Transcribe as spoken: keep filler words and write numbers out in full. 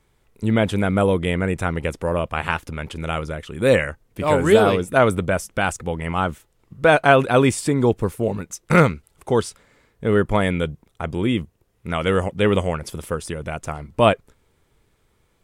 You mentioned that Melo game. Anytime it gets brought up, I have to mention that I was actually there because oh, really? that was that was the best basketball game I've be- at least single performance. Of course, we were playing the I believe no they were they were the Hornets for the first year at that time, but